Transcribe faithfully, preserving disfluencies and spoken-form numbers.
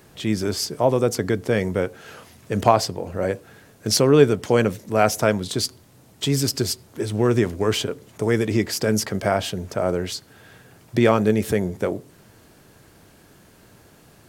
Jesus, although that's a good thing, but impossible, right? And so really the point of last time was just Jesus just is worthy of worship, the way that he extends compassion to others beyond anything that